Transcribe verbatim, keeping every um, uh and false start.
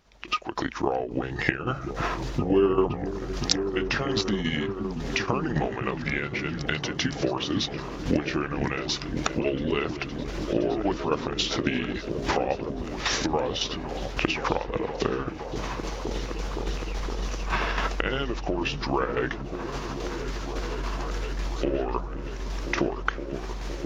just quickly draw a wing here, where it turns the turning moment of the engine into two forces, which are known as pull lift, or with reference to the prop thrust. Just draw that up there. And of course drag, or torque.